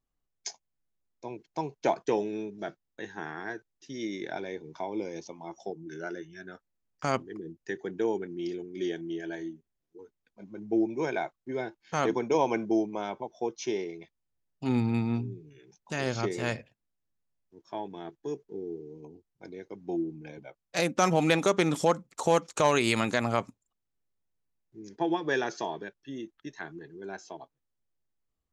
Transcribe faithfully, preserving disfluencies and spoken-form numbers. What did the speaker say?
ต้องต้องเจาะจงแบบไปหาที่อะไรของเขาเลยสมาคมหรืออะไรเงี้ยเนาะไม่เหมือนเทควันโดมันมีโรงเรียนมีอะไรมันมันบูมด้วยแหละพี่ว่าเทควันโดมันบูมมาเพราะโค้ชเชงไงอืมใช่ครับใช่เข้ามาปุ๊บโอ้อันนี้ก็บูมเลยแบบไอตอนผมเรียนก็เป็นโค้ชโค้ชเกาหลีเหมือนกันครับเพราะว่าเวลาสอบแบบพี่พี่ถามหน่อยเวลาสอบ